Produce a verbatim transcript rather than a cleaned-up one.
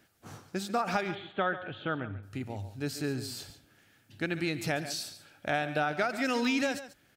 This is not how you start a sermon, people. This is going to be intense. And uh, God's going to lead us